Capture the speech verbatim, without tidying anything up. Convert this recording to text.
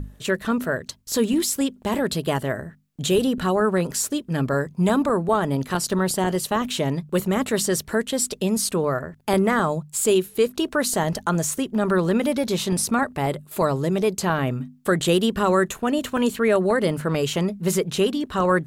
your comfort, so you sleep better together. J D Power ranks Sleep Number number one in customer satisfaction with mattresses purchased in-store. And now, save fifty percent on the Sleep Number Limited Edition Smart Bed for a limited time. For J D Power twenty twenty-three award information, visit j d power